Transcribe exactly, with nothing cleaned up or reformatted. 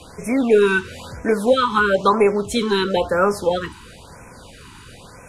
vu le, le voir dans mes routines matin, soir.